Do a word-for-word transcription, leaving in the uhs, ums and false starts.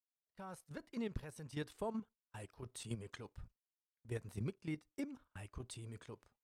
Podcast wird Ihnen präsentiert vom Heiko Theme Club. Werden Sie Mitglied im Heiko Theme Club.